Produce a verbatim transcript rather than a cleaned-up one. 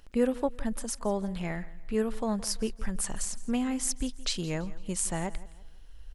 "Beautiful Princess Goldenhair, beautiful and sweet princess, may I speak to you?" he said.